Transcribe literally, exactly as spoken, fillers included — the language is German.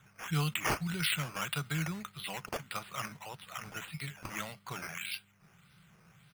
Für die schulische Weiterbildung sorgt das am Ort ansässige Lyon College.